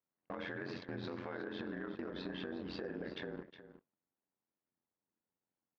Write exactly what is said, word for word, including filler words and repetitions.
Australia is so far, there's a European session, he said lecture.